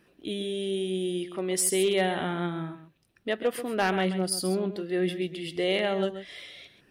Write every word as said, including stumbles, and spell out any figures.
e comecei a me aprofundar mais no assunto, ver os vídeos dela.